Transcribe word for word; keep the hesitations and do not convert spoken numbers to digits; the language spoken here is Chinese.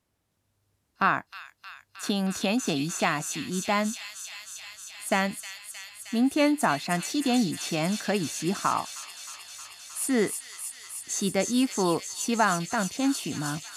二、请填写一下洗衣单。三、明天早上七点以前可以洗好。四、洗的衣服希望当天取吗？